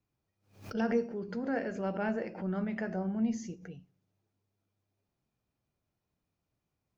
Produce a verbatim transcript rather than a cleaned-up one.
L'agricultura és la base econòmica del municipi.